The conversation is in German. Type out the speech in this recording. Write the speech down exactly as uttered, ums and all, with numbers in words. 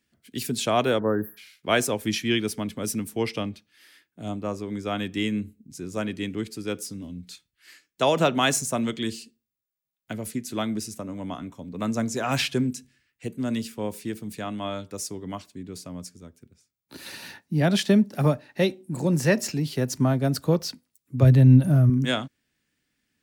Ich finde es schade, aber ich weiß auch, wie schwierig das manchmal ist in einem Vorstand, ähm, da so irgendwie seine Ideen, seine Ideen durchzusetzen. Und dauert halt meistens dann wirklich einfach viel zu lang, bis es dann irgendwann mal ankommt. Und dann sagen sie, ah, stimmt, hätten wir nicht vor vier, fünf Jahren mal das so gemacht, wie du es damals gesagt hättest. Ja, das stimmt. Aber hey, grundsätzlich jetzt mal ganz kurz bei den, ähm, ja.